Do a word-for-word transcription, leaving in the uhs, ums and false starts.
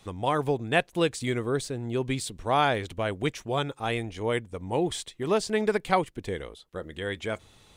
the Marvel Netflix universe, and you'll be surprised by which one I enjoyed the most. You're listening to The Couch Potatoes. Brett McGarry, Jeff.